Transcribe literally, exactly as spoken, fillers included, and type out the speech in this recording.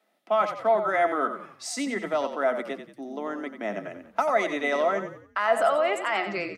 Posh programmer, senior developer advocate, Lauren McManaman. How are you today, Lauren? As always, I am doing